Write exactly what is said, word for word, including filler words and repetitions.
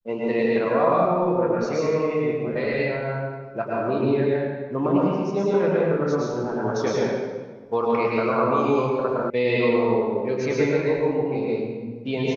Entre trabajo, relaciones, pareja, la familia, lo más difícil siempre es resolver las relaciones, porque están los amigos, pero yo siempre tengo como que pienso